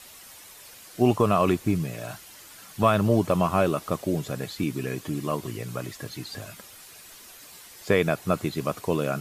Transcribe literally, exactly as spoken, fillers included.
Ulkona oli pimeää. Vain muutama hailakka kuunsäde siivilöityi lautojen välistä sisään. Seinät natisivat kolean